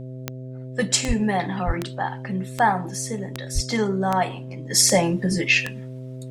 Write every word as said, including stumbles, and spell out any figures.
The two men hurried back and found the cylinder still lying in the same position.